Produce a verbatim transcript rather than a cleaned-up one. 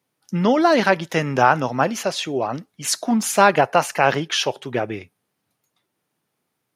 Nola eragiten da normalizazioan hizkuntza gatazkarik sortu gabe?